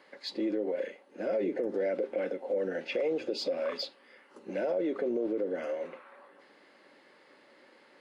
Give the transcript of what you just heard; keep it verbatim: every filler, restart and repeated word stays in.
Next either way. Now you can grab it by the corner and change the size. Now you can move it around.